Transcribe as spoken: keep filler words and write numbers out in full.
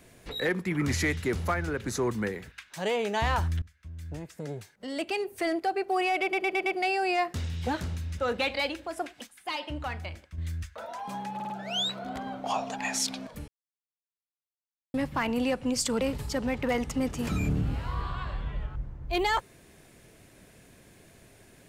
MTV निषेध के final episode में। अरे इनाया, लेकिन फिल्म तो अभी पूरी एडिट नहीं हुई है क्या? तो get ready for some exciting content. All the best. मैं फाइनली अपनी स्टोरी जब मैं ट्वेल्थ में थी। इनफ।